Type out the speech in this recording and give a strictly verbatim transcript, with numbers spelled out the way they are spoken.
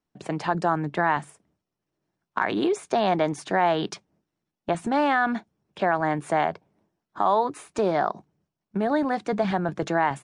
and tugged on the dress. "Are you standing straight?" "Yes, ma'am," Carol Ann said. "Hold still." Millie lifted the hem of the dress.